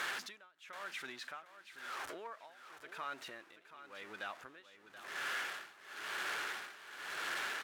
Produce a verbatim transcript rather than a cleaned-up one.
do not charge for these copies or alter the content in any way without permission.